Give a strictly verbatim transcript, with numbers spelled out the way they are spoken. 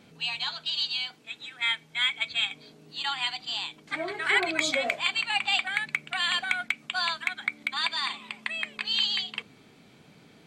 We are double teaming you. And you have not a chance. You don't have a chance. No, happy birthday. Happy birthday from, from, from, Bubba. Bubba.